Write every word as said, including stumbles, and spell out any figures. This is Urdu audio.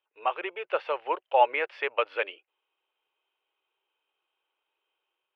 مغربی تصور قومیت سے بدزنی